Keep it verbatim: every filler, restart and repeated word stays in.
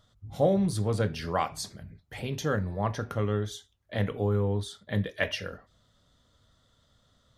Holmes was a draftsman, painter in watercolors and oils, and etcher.